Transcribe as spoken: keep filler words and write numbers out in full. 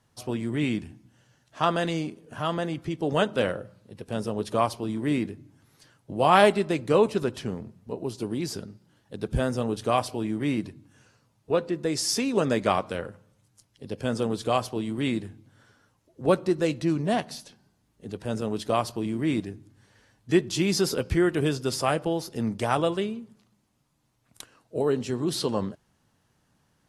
gospel you read. How many, how many people went there? It depends on which gospel you read. Why did they go to the tomb? What was the reason? It depends on which gospel you read. What did they see when they got there? It depends on which gospel you read. What did they do next? It depends on which gospel you read. Did Jesus appear to his disciples in Galilee or in Jerusalem?